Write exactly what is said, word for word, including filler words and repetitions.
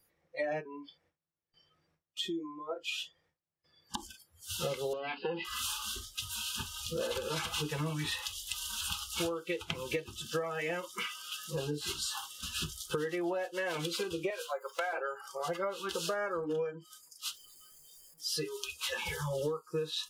adding too much of the lacquer. But uh, we can always work it and get it to dry out. And this is pretty wet now. He said to get it like a batter. Well, I got it like a batter would. Let's see what we get here. I'll work this